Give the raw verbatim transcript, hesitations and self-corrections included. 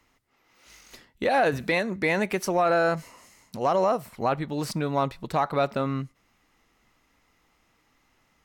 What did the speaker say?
Yeah, it's a band band that gets a lot of a lot of love. A lot of people listen to them. A lot of people talk about them.